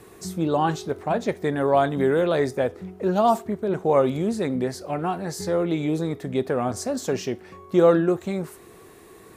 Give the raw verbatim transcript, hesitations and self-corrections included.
As we launched the project in Iran, we realized that a lot of people who are using this are not necessarily using it to get around censorship. They are looking